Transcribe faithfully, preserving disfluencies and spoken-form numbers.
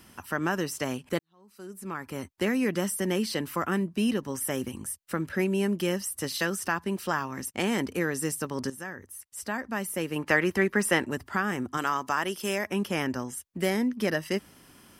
For Mother's Day, the Whole Foods Market. They're your destination for unbeatable savings. From premium gifts to show-stopping flowers and irresistible desserts. Start by saving thirty-three percent with Prime on all body care and candles. Then get a fifty